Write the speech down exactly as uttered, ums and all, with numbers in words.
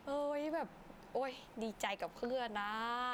เอ้ยแบบโอ้ยดีใจกับเพื่อนนะ